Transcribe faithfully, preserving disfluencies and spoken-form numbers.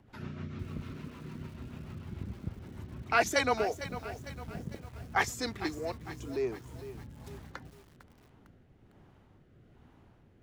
I say no more. I simply want you to live.